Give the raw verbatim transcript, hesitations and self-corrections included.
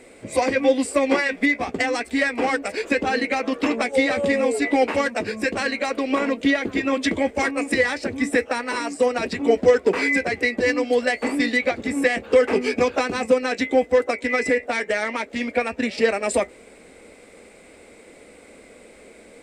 Sua revolução não é viva, ela que é morta. Cê tá ligado, truta, que aqui não se comporta. Cê tá ligado, mano, que aqui não te conforta. Cê acha que cê tá na zona de conforto? Cê tá entendendo, moleque, se liga que cê é torto. Não tá na zona de conforto, aqui nós retarda. É arma química na trincheira, na sua...